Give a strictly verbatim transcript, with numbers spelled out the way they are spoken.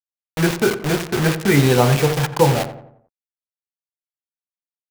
Le feu, le feu, le feu, il est la nature faire comment?